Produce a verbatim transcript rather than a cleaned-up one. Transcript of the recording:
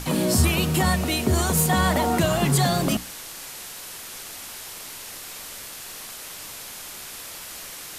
시간 비우 사랑 걸전이